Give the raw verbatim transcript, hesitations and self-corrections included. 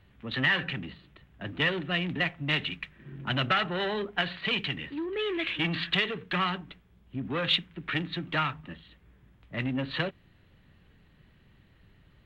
was an alchemist, a delver in black magic, and above all, a Satanist. You mean that he... Instead of God, he worshipped the Prince of Darkness, and in a certain...